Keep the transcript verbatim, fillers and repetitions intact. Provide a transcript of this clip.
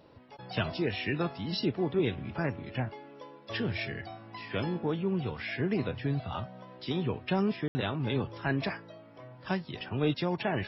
蒋介石的嫡系部队屡败屡战。这时，全国拥有实力的军阀仅有张学良没有参战，他也成为交战